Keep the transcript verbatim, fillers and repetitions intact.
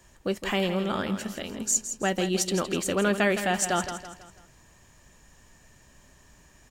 with paying online for things where they used to not be. So when I very first started,